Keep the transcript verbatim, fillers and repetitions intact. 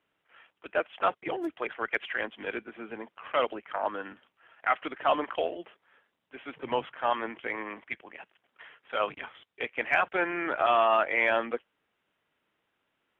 But that's not the only place where it gets transmitted. This is an incredibly common, after the common cold, this is the most common thing people get. So yes, it can happen, uh, and the